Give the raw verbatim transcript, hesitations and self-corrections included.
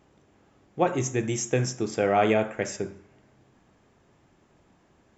what is the distance to Seraya Crescent